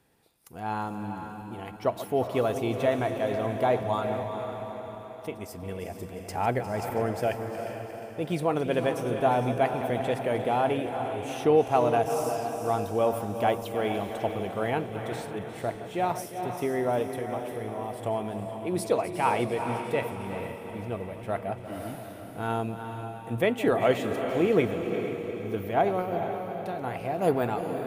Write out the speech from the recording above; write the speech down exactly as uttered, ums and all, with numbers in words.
Um, you know, drops four kilos here. J-Mac goes on, gate one. I think this would nearly have to be a target race for him, so I think he's one of the better bets of the day. I'll be backing Francesco Guardi. I'm sure Paladas runs well from gate three on top of the ground. It just, the track just deteriorated too much for him last time, and he was still okay, but he's definitely not a, he's not a wet tracker. Mm-hmm. um, and Ventura Ocean's clearly the, the value. I don't know how they went up.